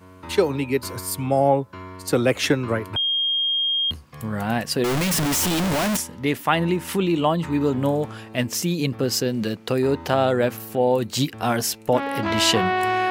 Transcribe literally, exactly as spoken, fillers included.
She only gets a small selection right now. Right, so it remains to be seen. Once they finally fully launch, we will know and see in person the Toyota RAV four G R Sport Edition.